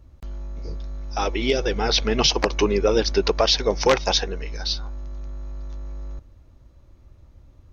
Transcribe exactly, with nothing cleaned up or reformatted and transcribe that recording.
Había además menos oportunidades de toparse con fuerzas enemigas.